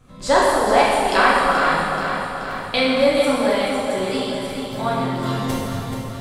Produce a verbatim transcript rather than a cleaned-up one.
Just select the icon and then select delete on your keyboard.